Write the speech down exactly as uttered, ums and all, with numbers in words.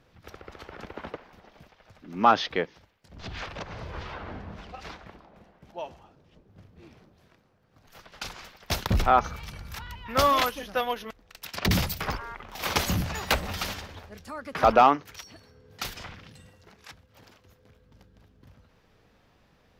Más كيف. واو. اخ. Non, justement je me... Cut down.